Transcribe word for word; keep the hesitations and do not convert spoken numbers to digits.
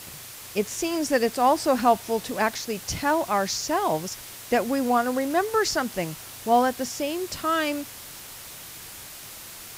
it seems that it's also helpful to actually tell ourselves that we want to remember something, while at the same time